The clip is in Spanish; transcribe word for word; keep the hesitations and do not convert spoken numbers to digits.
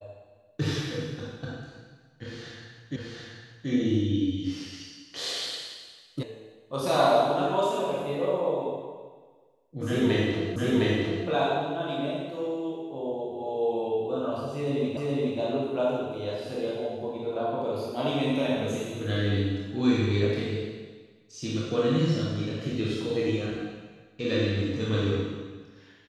Y... O sea, una cosa me refiero, Un sí, un, alimento, un sí, alimento. un, pla- un alimento o, o, bueno, no sé si delimitarlo en plato porque ya eso sería como un poquito trampa, pero sí un alimento en Un específico. alimento. Uy, mira que si me ponen esa, mira que yo escogería el alimento de mayor.